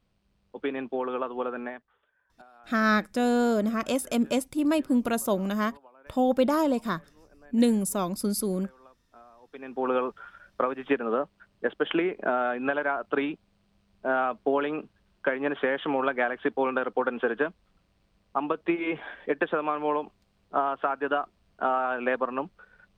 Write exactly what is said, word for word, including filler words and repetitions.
opinion poll അതുപോലെ തന്നെหากเจอนะคะ เอส เอ็ม เอส ที่ไม่พึงประสงค์นะคะโทรไปได้เลยค่ะหนึ่งสองศูนย์ศูนย์ opinion poll പ്രവചിച്ചിരുന്നത് especially ഇന്നലെ രാത്രി പോളിംഗ് കഴിഞ്ഞതിന് ശേഷമുള്ള ഗാലക്സി പോളിന്റെ റിപ്പോർട്ട് അനുസരിച്ച് അമ്പത്തി എട്ട് ശതമാനമോളം സാധ്യത ലേബറിനും